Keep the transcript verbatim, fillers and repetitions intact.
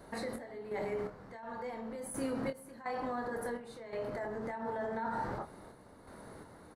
झालेली आहेत. त्यामध्ये M P S C U P S C हा एक महत्त्वाचा विषय आहे की त्या त्या मुलांना